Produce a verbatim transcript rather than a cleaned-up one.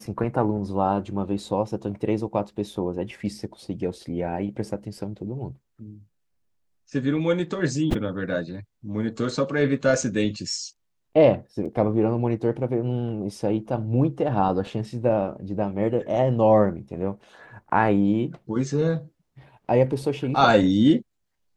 cinquenta alunos lá de uma vez só, você tá em três ou quatro pessoas. É difícil você conseguir auxiliar e prestar atenção em todo mundo. Você vira um monitorzinho, na verdade, né? Um monitor só para evitar acidentes. É, você acaba virando um monitor pra ver, hum, isso aí tá muito errado, a chance de dar, de dar merda é enorme, entendeu? Aí, Pois é. aí a pessoa chega e fala, Aí,